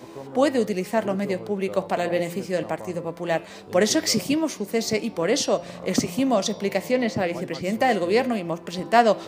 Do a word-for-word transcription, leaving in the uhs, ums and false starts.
puede utilizar los medios públicos para el beneficio del Partido Popular. Por eso exigimos su cese y por eso exigimos explicaciones a la vicepresidenta del Gobierno y hemos presentado